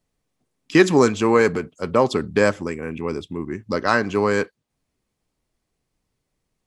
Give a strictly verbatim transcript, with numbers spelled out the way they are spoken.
kids will enjoy it, but adults are definitely going to enjoy this movie. Like, I enjoy it.